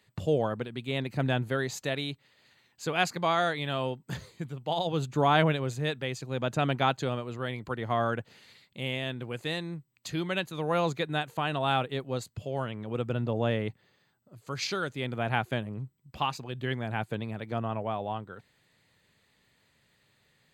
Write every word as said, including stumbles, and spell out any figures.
pour, but it began to come down very steady. So Escobar, you know, the ball was dry when it was hit, basically. By the time it got to him, it was raining pretty hard. And within two minutes of the Royals getting that final out, it was pouring. It would have been a delay for sure at the end of that half inning, possibly during that half inning had it gone on a while longer.